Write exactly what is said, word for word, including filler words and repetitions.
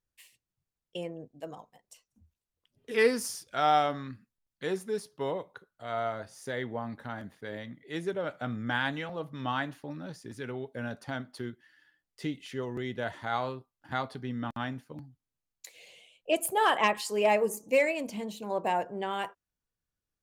in the moment. Is um is this book, uh, Say One Kind Thing, is it a, a manual of mindfulness? Is it a, an attempt to teach your reader how how to be mindful? It's not actually. I was very intentional about not